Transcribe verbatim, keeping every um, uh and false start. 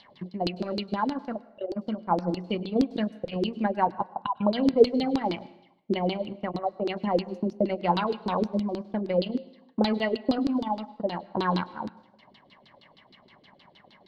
Aí tem original na transferência, no caso aí seria um francês, mas a, a mãe dele não é, né? Então ela tem as raízes no Senegal e tal, os irmãos também, mas aí quando mostra a